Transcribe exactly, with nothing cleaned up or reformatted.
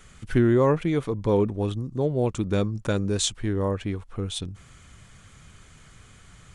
Superiority of abode was no more to them than the superiority of person.